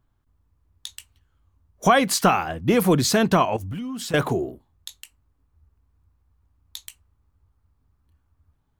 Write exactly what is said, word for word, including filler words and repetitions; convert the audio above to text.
White star dey for the center of blue circle.